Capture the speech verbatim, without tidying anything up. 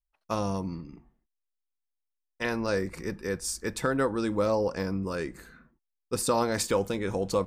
Um, and like it, it's it turned out really well, and like the song I still think it holds up